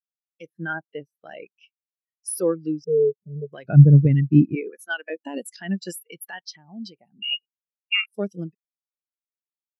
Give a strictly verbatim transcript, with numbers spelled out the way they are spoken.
It's not this like sore loser kind of like, I'm going to win and beat you. It's not about that. It's kind of just, it's that challenge again. Fourth Olympic.